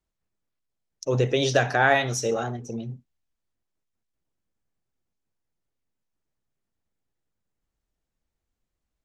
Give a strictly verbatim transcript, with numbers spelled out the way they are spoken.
Ou depende da carne, sei lá, né, também.